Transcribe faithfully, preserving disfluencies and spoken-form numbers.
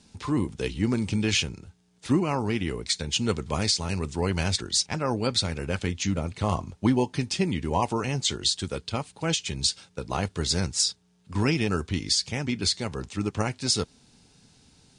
Improve the human condition through our radio extension of Advice Line with Roy Masters and our website at F H U dot com. We will continue to offer answers to the tough questions that life presents. Great inner peace can be discovered through the practice of